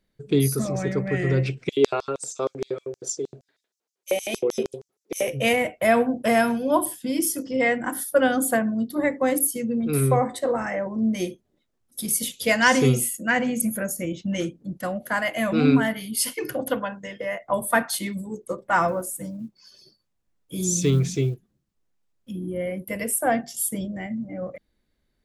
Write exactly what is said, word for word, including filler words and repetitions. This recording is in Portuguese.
Perfeito, assim, você ter a Sonho, é. oportunidade de criar, sabe, algo assim, sonho. É, é, um, é um ofício que é na França, é muito reconhecido, muito Hum, forte lá, é o nez, que, se, que é sim. nariz, nariz em francês, nez. Então, o cara é um Hum, nariz, então o trabalho dele é olfativo total, assim, sim, e, sim. e é interessante, sim, né?